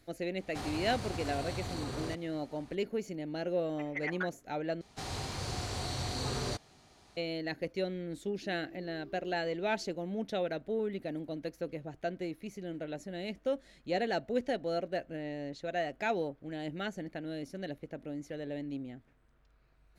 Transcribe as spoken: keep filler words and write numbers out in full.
cómo se ve en esta actividad, porque la verdad que es un, un año complejo y sin embargo venimos hablando de la gestión suya en la Perla del Valle con mucha obra pública en un contexto que es bastante difícil en relación a esto, y ahora la apuesta de poder de, eh, llevar a cabo una vez más en esta nueva edición de la Fiesta Provincial de la Vendimia.